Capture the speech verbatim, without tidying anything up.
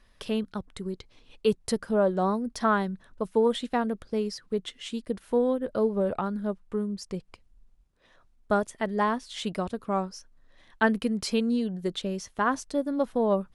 came up to it. It took her a long time before she found a place which she could ford over on her broomstick. But at last she got across, and continued the chase faster than before,